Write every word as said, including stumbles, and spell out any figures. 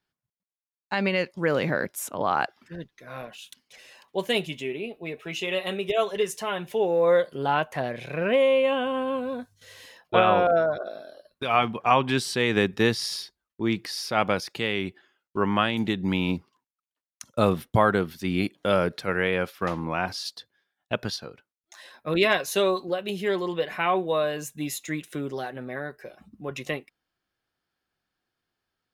I mean, it really hurts a lot. Good gosh. Well, thank you, Judy. We appreciate it. And Miguel, it is time for La Tarea. Well, uh, I, I'll just say that this week's Sabas K reminded me of part of the uh, Tarea from last episode. Oh, yeah. So let me hear a little bit. How was the street food Latin America? What'd you think?